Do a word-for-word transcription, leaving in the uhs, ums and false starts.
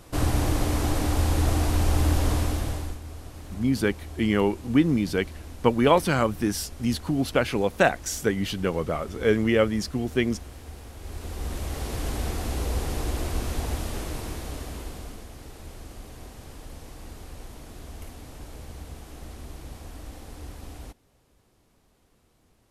music, you know, wind music, but we also have this these cool special effects that you should know about, and we have these cool things.